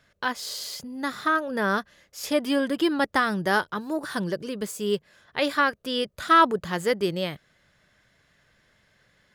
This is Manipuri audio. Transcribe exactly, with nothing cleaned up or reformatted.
ꯑꯁ, ꯅꯍꯥꯛꯅ ꯁꯦꯗ꯭ꯌꯨꯜꯗꯨꯒꯤ ꯃꯇꯥꯡꯗ ꯑꯃꯨꯛ ꯍꯪꯂꯛꯂꯤꯕꯁꯤ ꯑꯩꯍꯥꯛꯇꯤ ꯊꯥꯕꯨ ꯊꯥꯖꯗꯦꯅꯦ !